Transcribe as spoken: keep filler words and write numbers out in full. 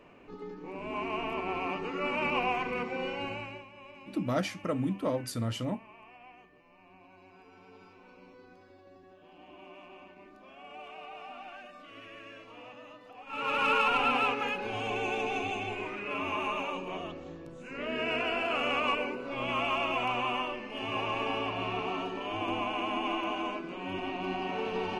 Muito baixo para muito alto, você não acha, não?